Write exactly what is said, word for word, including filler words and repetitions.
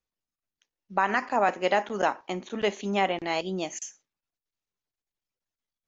Banaka bat geratu da entzule finarena eginez.